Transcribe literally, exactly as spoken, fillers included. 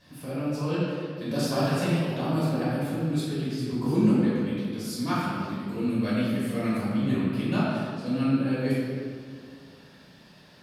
fördern soll. Denn das war tatsächlich auch damals bei der Einführung des P R I diese Begründung der Politik, das zu machen. Also die Begründung war nicht, wir fördern Familien und Kinder, sondern äh, wir